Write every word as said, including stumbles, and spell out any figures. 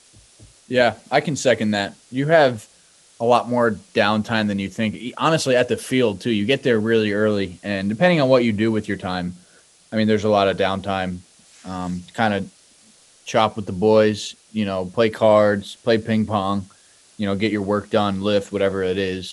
Yeah, I can second that. You have a lot more downtime than you think. Honestly, at the field, too. You get there really early, and depending on what you do with your time, I mean, there's a lot of downtime. Um, kind of chop with the boys, you know, play cards, play ping pong, you know, get your work done, lift, whatever it is.